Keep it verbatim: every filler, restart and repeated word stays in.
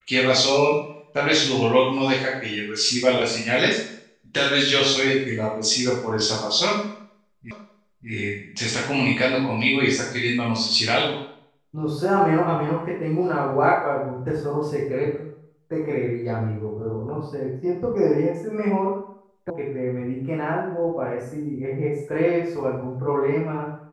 qué razón, tal vez su reloj no deja que reciba las señales, tal vez yo soy el que la recibe por esa razón. Eh, se está comunicando conmigo y está queriéndonos decir algo. No sé, a menos, a menos que tenga una huaca, algún tesoro secreto, te creería, amigo, pero no sé, siento que debería ser mejor que te mediquen algo para ver si es estrés o algún problema.